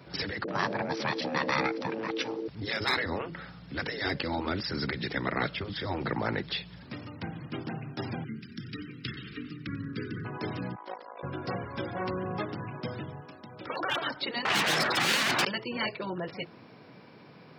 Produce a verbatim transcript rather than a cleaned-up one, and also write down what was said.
ሲቪክ ማህበር መስራችና ዳይሬክተር ናቸው። የዛሬውን ለጥያቄው መልስ ዝግጅት የመራችው ጽዮን ግርማ ነች። ፕሮግራማችንን ለጥያቄው መልስ